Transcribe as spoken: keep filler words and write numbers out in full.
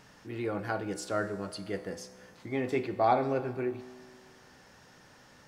video on how to get started once you get this. You're going to take your bottom lip and put it